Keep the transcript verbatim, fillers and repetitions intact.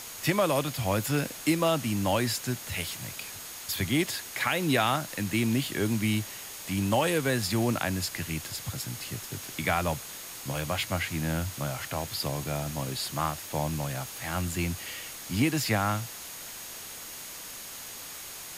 Thema lautet heute immer die neueste Technik. Es vergeht kein Jahr, in dem nicht irgendwie die neue Version eines Gerätes präsentiert wird. Egal ob neue Waschmaschine, neuer Staubsauger, neues Smartphone, neuer Fernsehen. Jedes Jahr